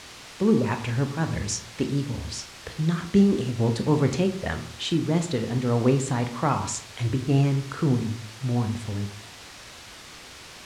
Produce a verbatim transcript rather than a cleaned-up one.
flew after her brothers, the eagles. But not being able to overtake them, she rested under a wayside cross and began cooing mournfully.